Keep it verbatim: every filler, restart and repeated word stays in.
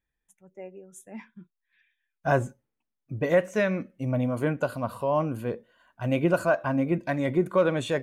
אסטרטגי עושה. אז בעצם, אם אני מבין אותך נכון, ואני אגיד לך, אני אגיד, אני אגיד קודם, יש